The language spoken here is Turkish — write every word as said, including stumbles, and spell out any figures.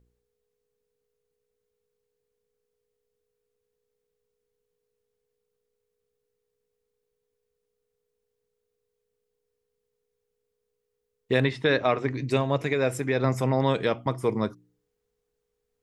Yani işte artık canım tak ederse bir yerden sonra onu yapmak zorunda